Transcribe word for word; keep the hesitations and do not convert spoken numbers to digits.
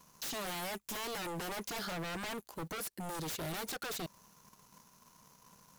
हिवाळ्यांतले लंडनाचें हवामान खूबच निर्शेळेंच कशें.